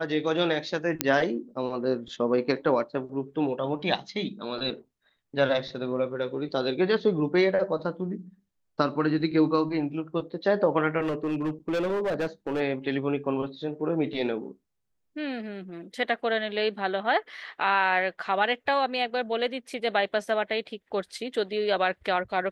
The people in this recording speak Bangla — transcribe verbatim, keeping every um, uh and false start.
আর যে কজন একসাথে যাই, আমাদের সবাইকে একটা হোয়াটসঅ্যাপ গ্রুপ তো মোটামুটি আছেই আমাদের, যারা একসাথে ঘোরাফেরা করি তাদেরকে জাস্ট ওই গ্রুপেই একটা কথা তুলি। তারপরে যদি কেউ কাউকে ইনক্লুড করতে চায় তখন একটা নতুন গ্রুপ খুলে নেবো, বা জাস্ট ফোনে টেলিফোনিক কনভারসেশন করে মিটিয়ে নেবো। হুম হুম হুম সেটা করে নিলেই ভালো হয়। আর খাবারেরটাও আমি একবার বলে দিচ্ছি যে বাইপাস যাওয়াটাই ঠিক করছি, যদি আবার কারো কারো